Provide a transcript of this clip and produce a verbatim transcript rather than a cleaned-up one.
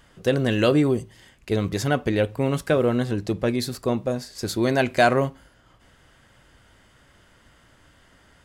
En el lobby, güey, que empiezan a pelear con unos cabrones, el Tupac y sus compas, se suben al carro.